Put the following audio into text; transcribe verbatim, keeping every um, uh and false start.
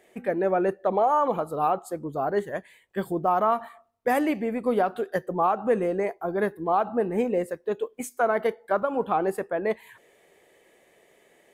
करने वाले तमाम हजरात से गुजारिश है कि खुदारा पहली बीवी को या तो एतमाद में ले लें, अगर एतमाद में नहीं ले सकते तो इस तरह के कदम उठाने से पहले